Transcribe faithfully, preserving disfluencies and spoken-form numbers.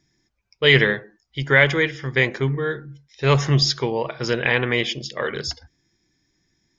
Later, he graduated from Vancouver Film School as an animations artist.